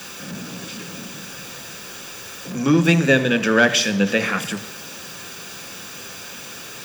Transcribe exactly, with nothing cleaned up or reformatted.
moving them in a direction that they have to.